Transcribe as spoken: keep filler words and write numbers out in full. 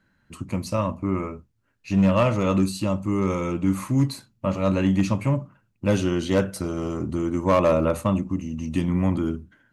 trucs comme ça, un peu euh, général. Je regarde aussi un peu euh, de foot. Enfin, je regarde la Ligue des Champions. Là, je- j'ai hâte euh, de, de voir la, la fin du coup du, du dénouement de